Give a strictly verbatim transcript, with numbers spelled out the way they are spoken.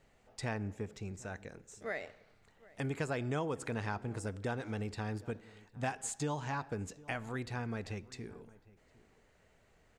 ten, fifteen seconds. Right. And because I know what's going to happen because I've done it many times, but that still happens every time I take two.